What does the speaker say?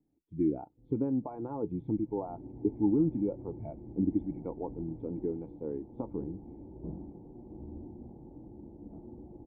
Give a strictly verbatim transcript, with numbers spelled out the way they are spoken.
to do that. So then, by analogy, some people ask, if we're willing to do that for a pet, and because we do not want them to undergo unnecessary suffering,